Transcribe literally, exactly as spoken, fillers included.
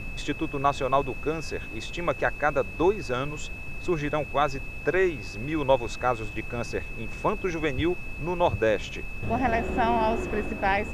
O Instituto Nacional do Câncer estima que a cada dois anos surgirão quase três mil novos casos de câncer infanto-juvenil no Nordeste. Com relação aos principais